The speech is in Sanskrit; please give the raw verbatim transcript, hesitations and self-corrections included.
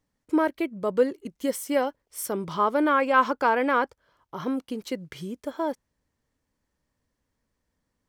मार्केट् बबल् इत्यस्य सम्भावनायाः कारणात् अहं किञ्चित् भीतः अस्मि।